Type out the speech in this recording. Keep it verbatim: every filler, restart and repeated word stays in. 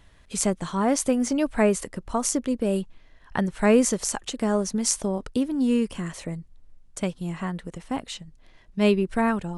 He said the highest things in your praise that could possibly be, and the praise of such a girl as Miss Thorpe, even you, Catherine," taking her hand with affection, "may be proud of.